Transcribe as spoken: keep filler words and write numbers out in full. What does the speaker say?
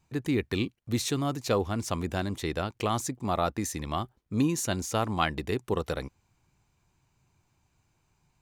രണ്ടായിരത്തിയെട്ടിൽ വിശ്വനാഥ് ചൗഹാൻ സംവിധാനം ചെയ്ത classic Marathi cinema me Sansar Mandite പുറത്തിറങ്ങി.